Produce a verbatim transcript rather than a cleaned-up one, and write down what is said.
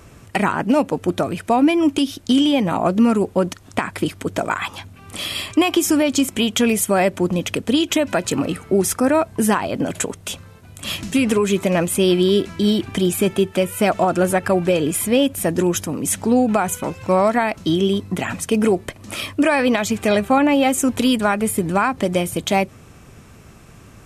radno, poput ovih pomenutih, ili je na odmoru od takvih putovanja. Neki su već ispričali svoje putničke priče, pa ćemo ih uskoro zajedno čuti. Pridružite nam se i vi i prisjetite se odlazaka u beli svet sa društvom iz kluba, s folklora ili dramske grupe. Brojevi naših telefona jesu tri dvadeset dva pedeset četiri